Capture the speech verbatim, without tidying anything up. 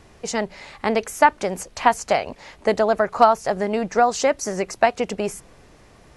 and acceptance testing. The delivered cost of the new drill ships is expected to be